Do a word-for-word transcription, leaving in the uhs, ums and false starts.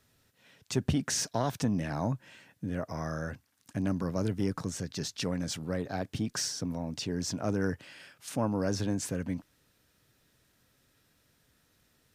To peaks often now, there are a number of other vehicles that just join us right at peaks, some volunteers and other former residents that have been